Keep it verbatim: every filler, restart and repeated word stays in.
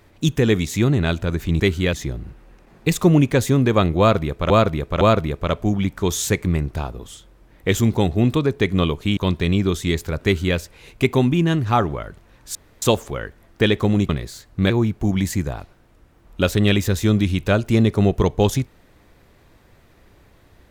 y televisión en alta definición. Es comunicación de vanguardia para, guardia, para, guardia para públicos segmentados. Es un conjunto de tecnología, contenidos y estrategias que combinan hardware, software, telecomunicaciones, mercadeo y publicidad. La señalización digital tiene como propósito